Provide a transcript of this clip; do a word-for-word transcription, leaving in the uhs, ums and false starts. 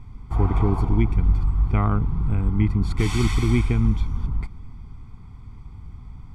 before the close of the weekend. There are uh, meetings scheduled for the weekend.